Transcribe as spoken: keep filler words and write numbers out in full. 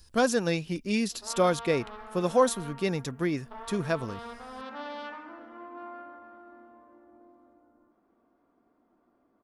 Presently, he eased Star's gait, for the horse was beginning to breathe too heavily.